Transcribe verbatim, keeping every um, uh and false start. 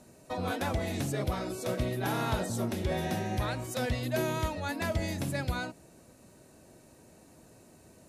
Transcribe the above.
Mwana wise wansolila somile. Wansolilo mwana wise wan